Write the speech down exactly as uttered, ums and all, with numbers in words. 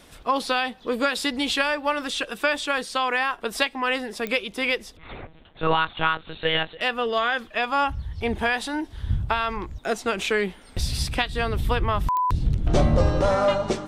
Also, we've got a Sydney show. One of the, sh the first shows sold out, but the second one isn't, so get your tickets. It's the last chance to see us. Ever live, ever, in person. Um, that's not true. Just catch you on the flip, my f***.